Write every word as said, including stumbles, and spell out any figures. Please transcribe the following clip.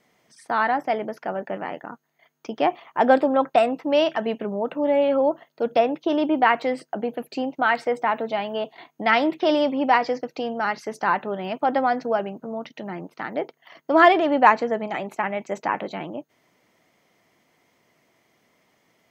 सारा syllabus cover करवाएगा, ठीक है। अगर तुम लोग टेंथ में अभी प्रमोट हो रहे हो तो टेंथ के लिए भी बैचेस अभी फिफ्टींथ मार्च से स्टार्ट हो जाएंगे, नाइन्थ के लिए भी बैचेस फिफ्टीन मार्च से स्टार्ट हो रहे हैं for the ones who are being promoted to ninth standard. तुम्हारे लिए भी बैचेस अभी नाइन्थ स्टैंडर्ड से स्टार्ट हो जाएंगे।